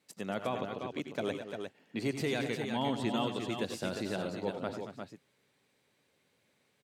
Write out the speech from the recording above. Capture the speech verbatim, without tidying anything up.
Sitten nämä kaupat tosi pitkälle, niin sitten sen jälkeen, kun mä oon siinä autossa itsessään sisällä, niin mä sitten